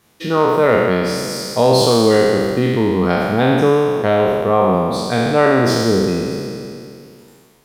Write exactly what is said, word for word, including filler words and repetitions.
Hypnotherapists also work with people who have mental health problems and learning disabilities.